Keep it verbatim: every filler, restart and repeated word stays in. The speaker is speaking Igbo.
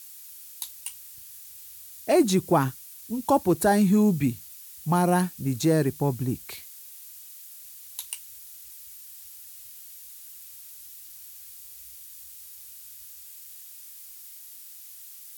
E jikwa nkọpụta ihe ubi mara Niger Republic.